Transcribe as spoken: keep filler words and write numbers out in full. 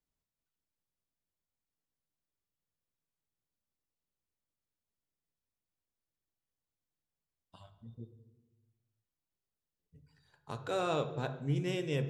아까 바- 미네네